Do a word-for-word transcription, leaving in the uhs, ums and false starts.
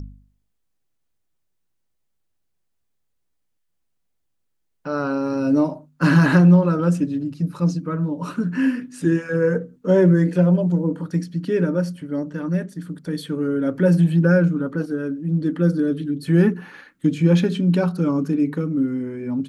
Euh, non, non, là-bas, c'est du liquide principalement. C'est, euh, ouais, mais clairement, pour, pour t'expliquer, là-bas, si tu veux Internet, il faut que tu ailles sur euh, la place du village ou la place de la- une des places de la ville où tu es, que tu achètes une carte, euh, un télécom, euh, et un